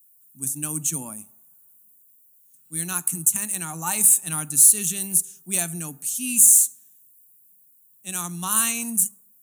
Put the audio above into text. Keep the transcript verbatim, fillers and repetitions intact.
with no joy. We are not content in our life and our decisions. We have no peace in our mind